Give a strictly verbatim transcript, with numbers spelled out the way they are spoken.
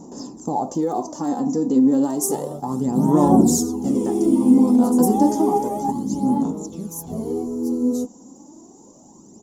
for a period of time until they realize that uh, they are wrong and back to normal. Uh, as in that kind of the punishment.